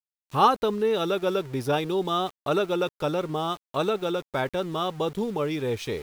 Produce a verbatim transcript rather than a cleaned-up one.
હા તમને અલગ અલગ ડિઝાઇનોમાં અલગ અલગ કલરમાં અલગ અલગ પૅટર્નમાં બધું મળી રહેશે.